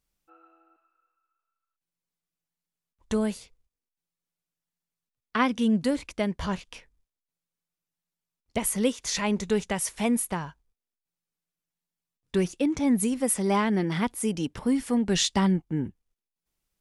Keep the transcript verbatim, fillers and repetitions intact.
Durch. Er ging durch den Park. Das Licht scheint durch das Fenster. Durch intensives Lernen hat sie die Prüfung bestanden.